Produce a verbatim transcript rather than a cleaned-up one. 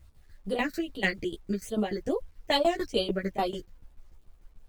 Graphite లాంటి మిశ్రమాలతో తయారు చేయబడతాయి.